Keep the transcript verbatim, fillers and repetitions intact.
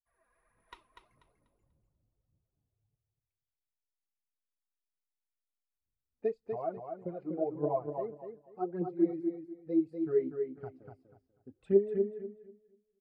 This time, for a little more variety, I'm going to use these three cutters. The two